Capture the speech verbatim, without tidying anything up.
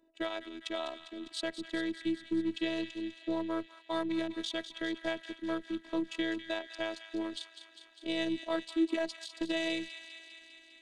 Drive the job to Secretary Pete Buttigieg and former Army Undersecretary Patrick Murphy co-chaired that task force. And our two guests today